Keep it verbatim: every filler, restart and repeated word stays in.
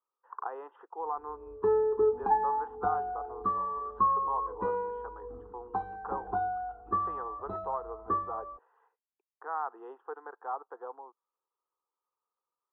Aí a gente ficou lá no, dentro da universidade, lá no, no esqueci o nome agora, como se chama isso, tipo um, um cão, um, enfim, os dormitórios da universidade. Cara, e aí a gente foi no mercado, pegamos